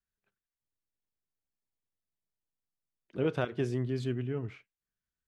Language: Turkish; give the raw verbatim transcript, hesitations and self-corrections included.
Evet, herkes İngilizce biliyormuş.